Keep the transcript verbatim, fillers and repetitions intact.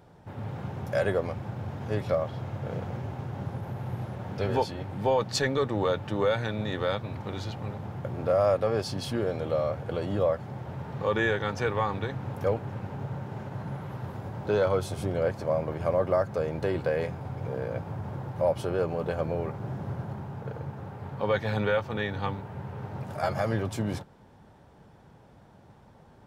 Ja, det gør man. Helt klart. Det vil hvor, jeg sige. Hvor tænker du, at du er henne i verden på det tidspunkt? Jamen, der, der vil jeg sige Syrien eller, eller Irak. Og det er garanteret varmt, ikke? Jo. Det er højst sandsynligt rigtig varmt, og vi har nok lagt der i en del dage øh, og observeret mod det her mål. Og hvad kan han være for en, ham? Jamen, han vil jo typisk